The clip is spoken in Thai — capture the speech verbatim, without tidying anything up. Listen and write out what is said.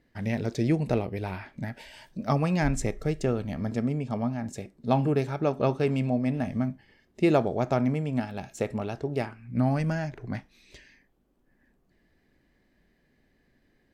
อันนี้เราจะยุ่งตลอดเวลานะเอาไว้งานเสร็จค่อยเจอเนี่ยมันจะไม่มีคำว่างานเสร็จลองดูเลยครับเราเราเคยมีโมเมนต์ไหนมั่งที่เราบอกว่าตอนนี้ไม่มีงานละเสร็จหมดแล้วทุกอย่างน้อยมากถูกไหม